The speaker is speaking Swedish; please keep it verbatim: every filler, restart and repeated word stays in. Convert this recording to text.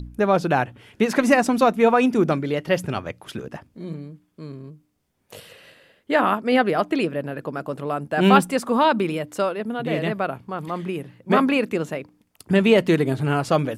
det var sådär. Ska vi säga som så att vi var inte utan biljett resten av veckoslutet? Mm, mm. Ja, men jag blir alltid livrädd när det kommer kontrollanter. Mm. Fast jag skulle ha biljett så jag menar det, det, det. det är bara, man, man, blir, men, man blir till sig. Men vi är tydligen sådana här samvets,